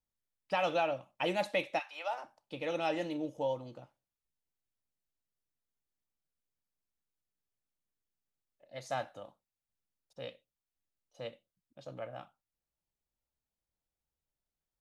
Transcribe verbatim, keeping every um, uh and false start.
Claro, claro. Hay una expectativa que creo que no ha habido en ningún juego nunca. Exacto. Sí, sí, eso es verdad.